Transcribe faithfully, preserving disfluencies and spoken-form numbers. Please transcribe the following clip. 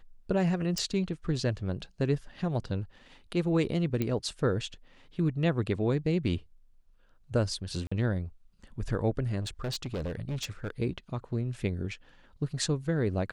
but I have an instinctive presentiment that if Hamilton gave away anybody else first, he would never give away baby." Thus Missus Veneering, with her open hands pressed together and each of her eight aquiline fingers looking so very like